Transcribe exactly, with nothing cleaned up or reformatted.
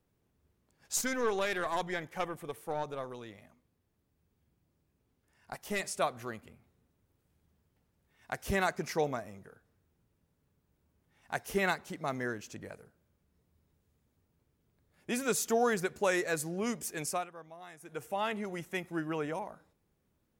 Sooner or later, I'll be uncovered for the fraud that I really am. I can't stop drinking. I cannot control my anger. I cannot keep my marriage together. These are the stories that play as loops inside of our minds that define who we think we really are.